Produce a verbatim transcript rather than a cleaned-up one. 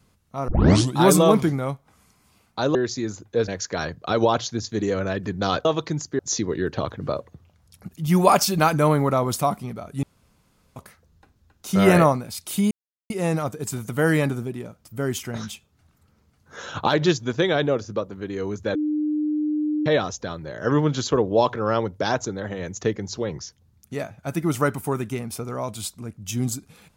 I don't know. It wasn't one thing though. I love conspiracy as as next guy. I watched this video and I did not love a conspiracy. See what you're talking about. You watched it not knowing what I was talking about. You look, key All in right. on this. Key in. On it's at the very end of the video. It's very strange. I just the thing I noticed about the video was that chaos down there. Everyone's just sort of walking around with bats in their hands, taking swings. Yeah, I think it was right before the game, so they're all just like June's.